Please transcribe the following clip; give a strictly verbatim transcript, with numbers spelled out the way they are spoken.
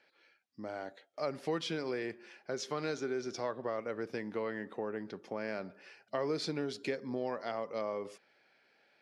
Mac. Unfortunately, as fun as it is to talk about everything going according to plan, our listeners get more out of